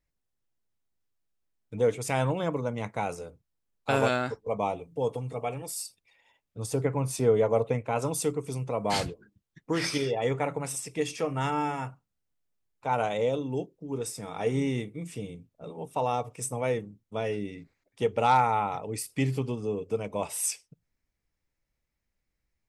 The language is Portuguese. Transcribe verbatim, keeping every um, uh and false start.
Entendeu? Tipo assim, ah, eu não lembro da minha casa. Agora que Aham. eu trabalho. Pô, eu tô no trabalho, eu não, s- eu não sei o que aconteceu. E agora eu tô em casa, eu não sei o que eu fiz no trabalho. Por quê? Aí o cara começa a se questionar. Cara, é loucura, assim, ó. Aí, enfim, eu não vou falar, porque senão vai, vai quebrar o espírito do, do, do negócio.